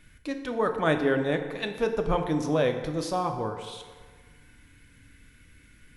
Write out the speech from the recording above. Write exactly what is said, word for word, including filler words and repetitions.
Get to work, my dear Nick, and fit the pumpkin's leg to the sawhorse.